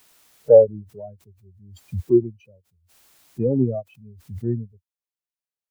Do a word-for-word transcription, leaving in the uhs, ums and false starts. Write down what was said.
quality of life is reduced to food and shelter. The only option is to dream of the